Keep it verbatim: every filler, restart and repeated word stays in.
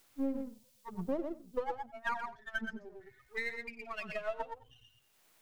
And this book now, in terms of where we want to go,